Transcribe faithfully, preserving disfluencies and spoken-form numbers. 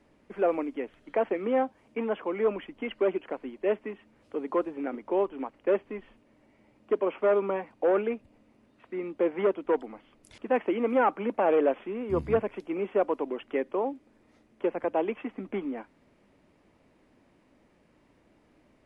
οι φιλαρμονικές. Η κάθε μία είναι ένα σχολείο μουσικής που έχει τους καθηγητές της, το δικό της δυναμικό, τους μαθητές της και προσφέρουμε όλοι στην παιδεία του τόπου μας. Κοιτάξτε, είναι μια απλή παρέλαση η οποία θα ξεκινήσει από τον Μποσκέτο και θα καταλήξει στην Πίνια.